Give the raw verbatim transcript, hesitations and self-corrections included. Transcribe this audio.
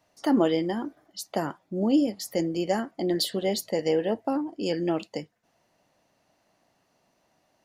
Esta morena está muy extendida en el sureste de Europa y el norte.